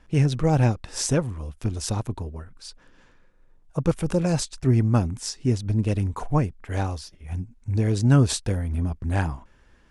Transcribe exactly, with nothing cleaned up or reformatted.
He has brought out several philosophical works, but for the last three months he has been getting quite drowsy, and there is no stirring him up now.